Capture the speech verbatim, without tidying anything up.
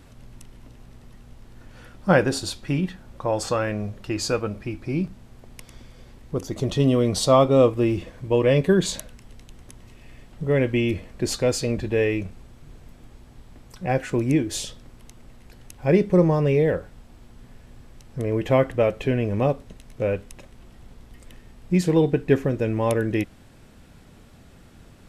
Hi, this is Pete, call sign K seven P P, with the continuing saga of the boat anchors. We're going to be discussing today actual use. How do you put them on the air? I mean, we talked about tuning them up, but these are a little bit different than modern day.